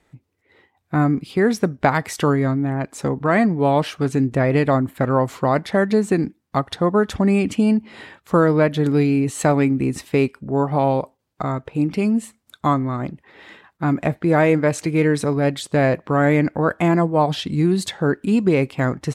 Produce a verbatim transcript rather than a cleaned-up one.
Um, here's the backstory on that. So Brian Walsh was indicted on federal fraud charges in October twenty eighteen for allegedly selling these fake Warhol uh, paintings online. Um, F B I investigators alleged that Brian or Anna Walsh used her eBay account to